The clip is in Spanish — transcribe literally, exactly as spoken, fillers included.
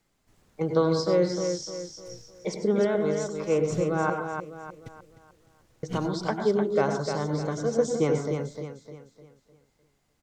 Entonces, es primera vez que él se va, estamos aquí en mi casa, o sea, mi casa se siente.